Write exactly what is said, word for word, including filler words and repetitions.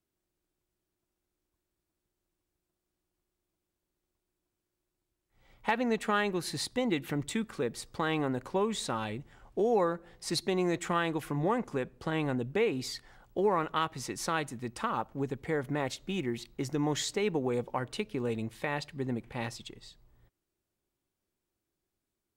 Having the triangle suspended from two clips playing on the closed side, or suspending the triangle from one clip playing on the base or on opposite sides at the top with a pair of matched beaters is the most stable way of articulating fast rhythmic passages.